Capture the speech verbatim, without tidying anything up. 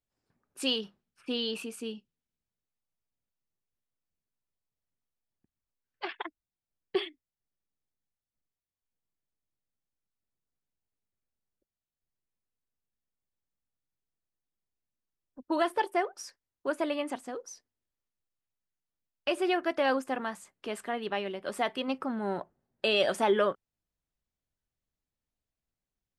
Sí, sí, sí, sí. ¿Jugaste Arceus? ¿Jugaste Legends Arceus? Ese yo creo que te va a gustar más que Scarlet y Violet. O sea, tiene como, eh, o sea, lo,